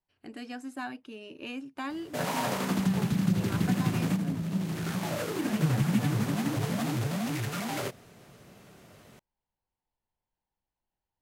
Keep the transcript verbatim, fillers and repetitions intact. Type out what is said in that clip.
Entonces ya usted sabe que el tal va a ser la fecha en que va a pasar esto, en que va a ir pasando.